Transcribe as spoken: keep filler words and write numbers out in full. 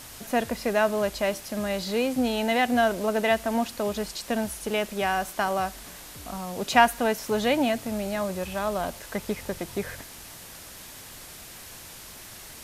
Церковь всегда была частью моей жизни, и, наверное, благодаря тому, что уже с четырнадцати лет я стала э, участвовать в служении, это меня удержало от каких-то таких